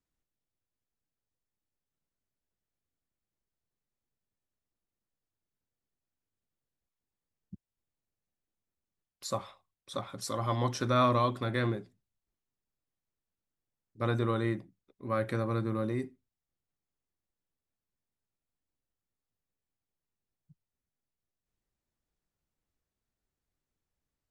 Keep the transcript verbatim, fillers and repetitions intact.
صح صح، بصراحة الماتش ده رهقنا جامد. بلد الوليد، وبعد كده بلد الوليد.